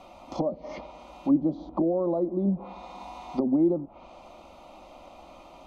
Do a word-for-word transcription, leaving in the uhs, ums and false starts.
push. We just score lightly. The weight of